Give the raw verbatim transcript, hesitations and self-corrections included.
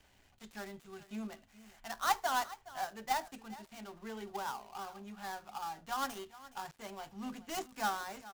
to turn into a human. And I thought uh, that that sequence was handled really well. Uh, when you have uh, Donnie uh, saying, like, look at this, guys,